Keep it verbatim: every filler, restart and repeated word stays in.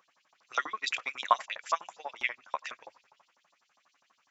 LaRue is dropping me off at Fang Huo Yan Temple.